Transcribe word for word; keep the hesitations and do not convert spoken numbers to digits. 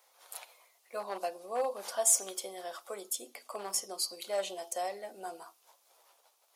Laurent Gbagbo retrace son itinéraire politique, commencé dans son village natal, Mama.